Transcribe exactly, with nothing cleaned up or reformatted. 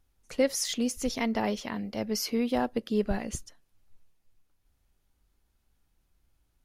Cliffs schließt sich ein Deich an, der bis Höja begehbar ist.